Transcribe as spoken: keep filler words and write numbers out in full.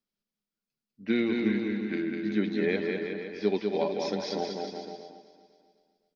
deux rue de Billonnière, zéro trois, cinq cents